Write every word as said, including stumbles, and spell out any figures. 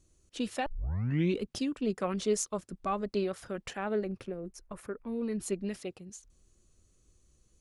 She felt acutely conscious of the poverty of her traveling clothes, of her own insignificance.